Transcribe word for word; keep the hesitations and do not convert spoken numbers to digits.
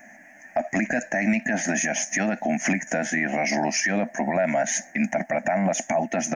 Aplica tècniques de gestió de conflictes i resolució de problemes, interpretant les pautes